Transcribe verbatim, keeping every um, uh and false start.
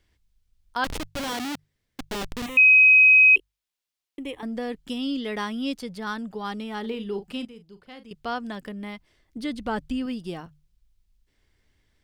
अस पुरानी दे अंदर केईं लड़ाइयें च जान गोआनै आह्‌ले लोकें दे दुखै दी भावना कन्नै जज्बाती होई गेआ।